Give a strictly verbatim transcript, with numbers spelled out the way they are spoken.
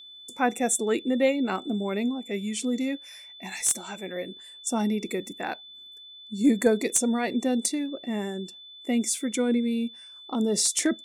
podcast late in the day, not in the morning like I usually do, and I still haven't written, so I need to go do that. You go get some writing done too, and thanks for joining me on this trip